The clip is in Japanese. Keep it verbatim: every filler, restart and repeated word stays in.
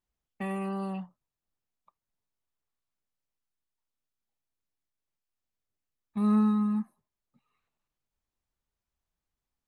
えー、うーん。